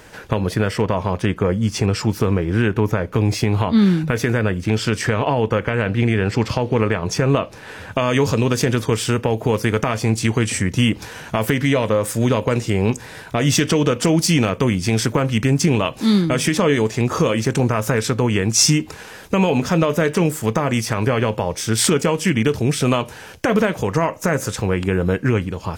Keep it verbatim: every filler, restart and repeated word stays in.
那我们现在说到哈，这个疫情的数字每日都在更新哈，嗯，但现在呢已经是全澳的感染病例人数超过了两千了，呃，有很多的限制措施，包括这个大型集会取缔啊，非必要的服务要关停啊，一些州的州际呢都已经是关闭边境了，嗯，啊，学校也有停课，一些重大赛事都延期。那么我们看到，在政府大力强调要保持社交距离的同时呢，戴不戴口罩再次成为一个人们热议的话题。